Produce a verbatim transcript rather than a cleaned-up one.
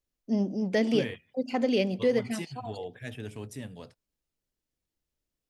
你你的脸，对，就是他的脸，你对得我我上号。见过，我开学的时候见过的。